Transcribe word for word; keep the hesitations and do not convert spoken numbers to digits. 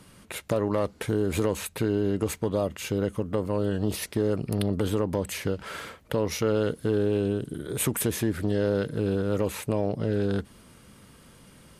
paru lat wzrost gospodarczy, rekordowo niskie bezrobocie, to, że sukcesywnie rosną